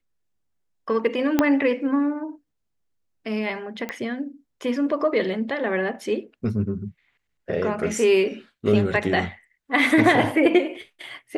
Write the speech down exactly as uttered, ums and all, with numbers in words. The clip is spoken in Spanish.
Como que tiene un buen ritmo, eh, hay mucha acción. Sí, es un poco violenta, la verdad, sí. Eh, Como que pues sí, lo sí divertido. impacta. Sí,